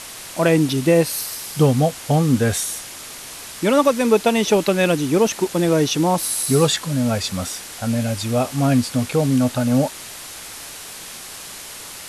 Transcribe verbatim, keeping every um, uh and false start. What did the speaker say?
オレンジです。どうもポンです。世の中全部種にしよう種ラジ、よろしくお願いします。よろしくお願いします。種ラジは毎日の興味の種を